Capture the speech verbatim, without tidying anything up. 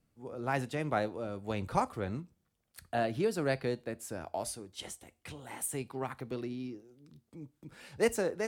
Liza Jane by uh, Wayne Cochran. Uh, here's a record that's uh, also just a classic rockabilly. That's a that's